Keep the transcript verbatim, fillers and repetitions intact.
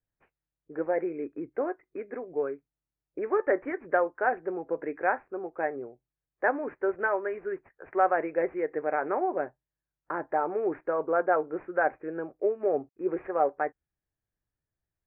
Говорили и тот, и другой. И вот отец дал каждому по прекрасному коню. Тому, что знал наизусть словари газеты Воронова, а тому, что обладал государственным умом и вышивал по